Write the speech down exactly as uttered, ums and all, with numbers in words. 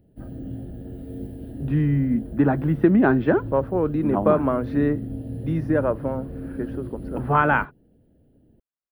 Du, de la glycémie en jeûne. Parfois, on dit ne pas manger dix heures avant, quelque chose comme ça. Voilà.